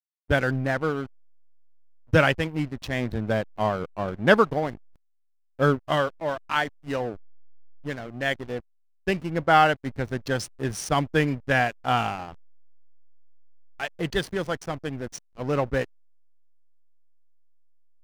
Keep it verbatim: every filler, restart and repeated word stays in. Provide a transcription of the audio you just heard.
that are never, that I think need to change and that are, are never going, or, or, or I feel, you know, negative thinking about it because it just is something that, uh, I, it just feels like something that's a little bit